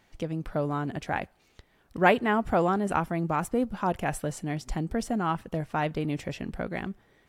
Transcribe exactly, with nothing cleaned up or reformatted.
giving Prolon a try. Right now, Prolon is offering Boss Babe podcast listeners ten percent off their five-day nutrition program.